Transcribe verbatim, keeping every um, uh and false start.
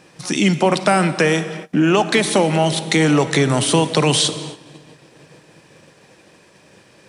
importante lo que somos que lo que nosotros